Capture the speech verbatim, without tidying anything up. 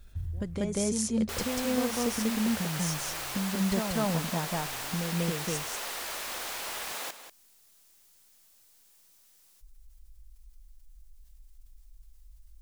but there, but there seemed a terrible significance in the tone that May faced.